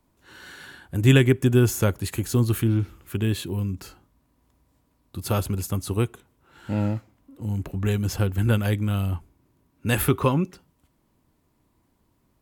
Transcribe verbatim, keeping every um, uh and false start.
Ein Dealer gibt dir das, sagt, ich krieg so und so viel für dich und du zahlst mir das dann zurück. Mhm. Und Problem ist halt, wenn dein eigener Neffe kommt